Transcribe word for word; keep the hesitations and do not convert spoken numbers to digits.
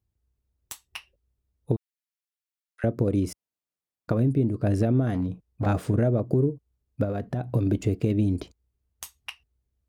Rapoliisi kabaho empinduka z'amaani bafuura abakuru babata omu bicweka ebindi.